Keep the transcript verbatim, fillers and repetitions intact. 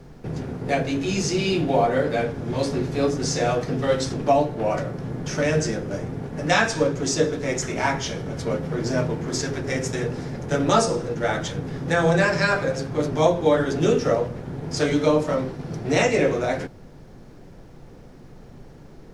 Now the E Z water that mostly fills the sail converts to bulk water transiently. And that's what precipitates the action. That's what, for example, precipitates the, the muzzle contraction. Now when that happens, of course, bulk water is neutral, so you go from negative electric